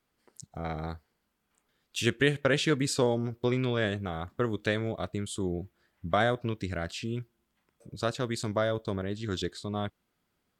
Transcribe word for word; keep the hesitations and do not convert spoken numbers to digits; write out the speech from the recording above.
A čiže pre, prešiel by som plynule na prvú tému a tým sú buyoutnutí hráči. Začal by som buyoutom Reggieho Jacksona.